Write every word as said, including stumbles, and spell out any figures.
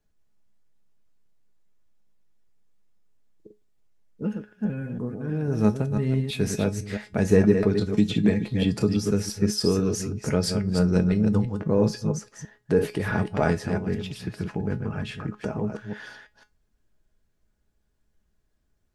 É, exatamente, sabe? Mas aí depois do feedback de todas as pessoas assim, próximas a mim, não próximas, daí eu fiquei, rapaz, realmente esse perfume é mágico e tal.